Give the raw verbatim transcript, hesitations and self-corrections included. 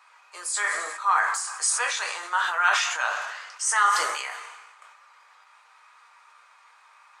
in certain parts, especially in Maharashtra, South India.